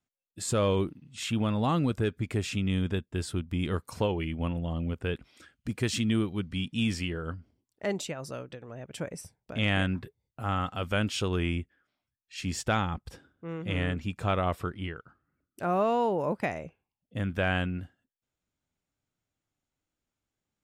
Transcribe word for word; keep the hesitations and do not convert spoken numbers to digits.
so she went along with it because she knew that this would be, or Chloe went along with it because she knew it would be easier. And she also didn't really have a choice. But and uh, eventually she stopped mm-hmm. and he cut off her ear. Oh, okay. And then